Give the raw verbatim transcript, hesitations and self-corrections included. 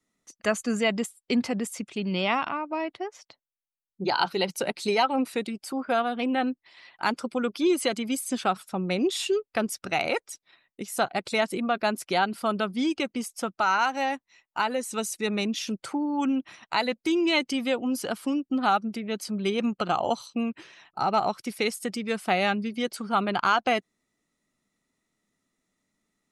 dass du sehr dis- interdisziplinär arbeitest? Ja, vielleicht zur Erklärung für die Zuhörerinnen. Anthropologie ist ja die Wissenschaft vom Menschen, ganz breit. Ich erkläre es immer ganz gern von der Wiege bis zur Bahre. Alles, was wir Menschen tun, alle Dinge, die wir uns erfunden haben, die wir zum Leben brauchen, aber auch die Feste, die wir feiern, wie wir zusammenarbeiten.